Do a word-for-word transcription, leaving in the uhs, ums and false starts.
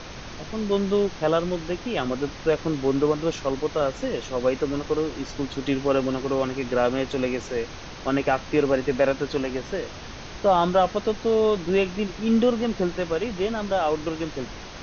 এখন বন্ধু খেলার মধ্যে কি আমাদের তো এখন বন্ধু বান্ধবের স্বল্পতা আছে। সবাই তো মনে করো স্কুল ছুটির পরে মনে করো অনেকে গ্রামে চলে গেছে, অনেকে আত্মীয়র বাড়িতে বেড়াতে চলে গেছে। তো আমরা আপাতত দু একদিন ইনডোর গেম খেলতে পারি, দেন আমরা আউটডোর গেম খেলতে